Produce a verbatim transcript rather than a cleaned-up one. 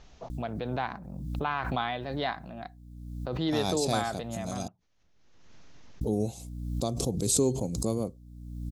เหมือนเป็นด่านลากไม้สักอย่างนึงอ่ะแล้วพี่ไปสู้มาเป็นไงบ้างโอ้ตอนผมไปสู้ผมก็แบบ